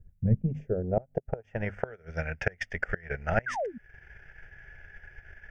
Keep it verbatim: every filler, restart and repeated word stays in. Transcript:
making sure not to push any further than it takes to create a nice